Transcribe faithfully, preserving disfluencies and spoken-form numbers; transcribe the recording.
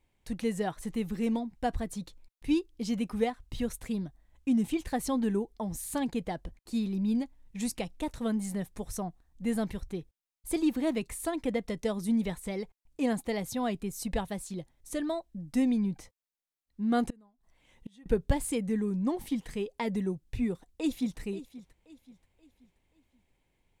toutes les heures, c'était vraiment pas pratique. Puis, j'ai découvert PureStream, une filtration de l'eau en cinq étapes qui élimine jusqu'à quatre-vingt-dix-neuf pour cent des impuretés. C'est livré avec cinq adaptateurs universels et l'installation a été super facile, seulement deux minutes. Maintenant, je peux passer de l'eau non filtrée à de l'eau pure et filtrée. Et filtrée.